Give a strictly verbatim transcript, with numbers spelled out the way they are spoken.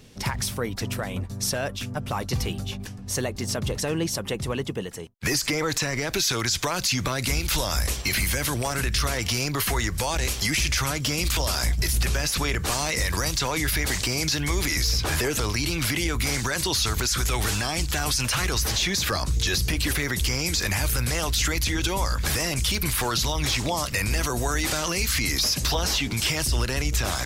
Tax-free to train. Search, apply to teach. Selected subjects only, subject to eligibility. This Gamertag episode is brought to you by Gamefly. If you've ever wanted to try a game before you bought it, you should try Gamefly. It's the best way to buy and rent all your favorite games and movies. They're the leading video game rental service with over nine thousand titles to choose from. Just pick your favorite games and have them mailed straight to your door. Then keep them for as long as you want and never worry about late fees. Plus, you can cancel at any time.